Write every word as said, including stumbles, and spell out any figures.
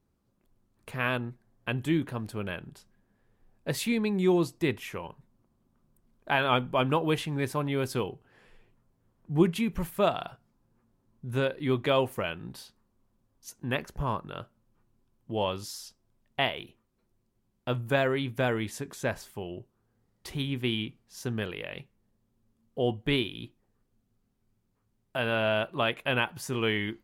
can and do come to an end. Assuming yours did, Sean, and I'm, I'm not wishing this on you at all, would you prefer that your girlfriend's next partner was A, a very, very successful T V sommelier, or B, uh, like an absolute